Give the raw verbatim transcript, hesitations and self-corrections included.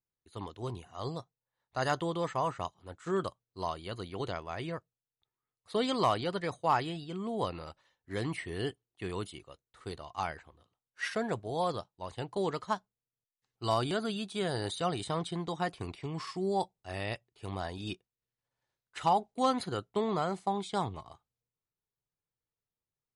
这么多年了，大家多多少少呢知道老爷子有点玩意儿，所以老爷子这话音一落呢，人群就有几个退到岸上的了，伸着脖子往前够着看。老爷子一见乡里乡亲都还挺听说，哎，挺满意，朝棺材的东南方向啊